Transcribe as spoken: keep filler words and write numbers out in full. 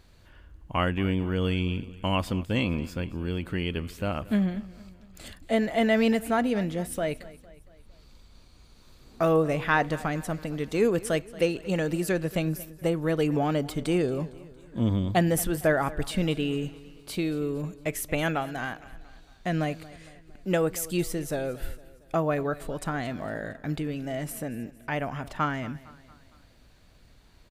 are doing really awesome things, like really creative stuff. Mm-hmm. And and I mean, it's not even just like, oh, they had to find something to do. It's like they, you know, these are the things they really wanted to do. Mm-hmm. And this was their opportunity to expand on that. And like, no excuses of, oh, I work full time or I'm doing this and I don't have time.